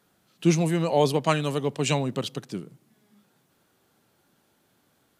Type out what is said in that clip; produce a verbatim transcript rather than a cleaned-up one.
Tu już mówimy o złapaniu nowego poziomu i perspektywy.